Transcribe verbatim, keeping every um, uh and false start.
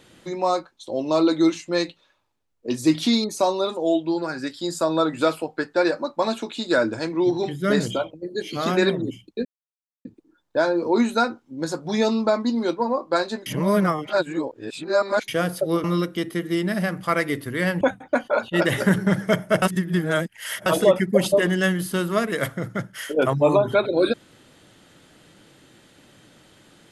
duymak, işte onlarla görüşmek, e, zeki insanların olduğunu, hani zeki insanlarla güzel sohbetler yapmak bana çok iyi geldi. Hem ruhum Güzelmiş. beslendi hem de fikirlerim gelişti. Yani o yüzden mesela bu yanını ben bilmiyordum ama bence mükemmel benziyor. Şimdi hemen şahs bağımlılık getirdiğine hem para getiriyor hem şeyde yani, aslında küpoş denilen bir söz var ya. Evet, tamam. Hocam